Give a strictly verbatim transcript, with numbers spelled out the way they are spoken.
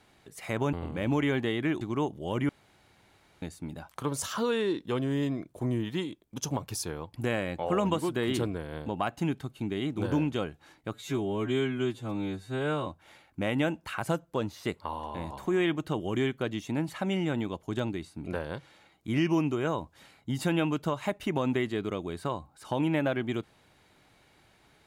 세 번 음. 메모리얼 데이를 식으로 월요 했습니다. 그럼 사흘 연휴인 공휴일이 무척 많겠어요. 네, 어, 콜럼버스 데이, 괜찮네. 뭐 마틴 루터킹 데이, 노동절 네. 역시 월요일로 정해서요. 매년 다섯 번씩 아. 네, 토요일부터 월요일까지 쉬는 삼 일 연휴가 보장돼 있습니다. 네. 일본도요. 이천 년부터 해피 먼데이 제도라고 해서 성인의 날을 비롯